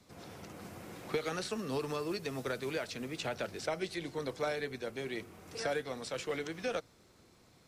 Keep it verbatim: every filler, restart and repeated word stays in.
ქვეყანას რომ ნორმალური დემოკრატიული არჩევნები ჩატარდეს. საბეჭილი ქონდა ფლაიერები და ბევრი სარეკლამო საშუალებები და